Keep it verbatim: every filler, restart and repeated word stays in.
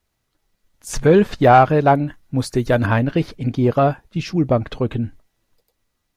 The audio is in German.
Zwölf Jahre lang musste Jan Heinrich in Gera die Schulbank drücken.